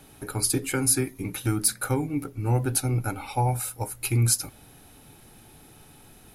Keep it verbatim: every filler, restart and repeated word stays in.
The constituency includes Combe, Norbiton and half of Kingston.